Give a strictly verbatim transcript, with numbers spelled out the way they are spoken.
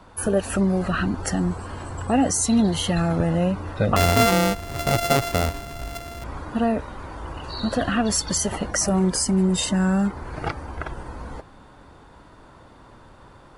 Fullard from Wolverhampton. I don't sing in the shower, really. Don't you? I don't... I don't have a specific song to sing in the shower.